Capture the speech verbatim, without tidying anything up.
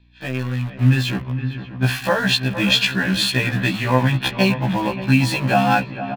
failing miserably. The first of these truths stated that you're incapable of pleasing God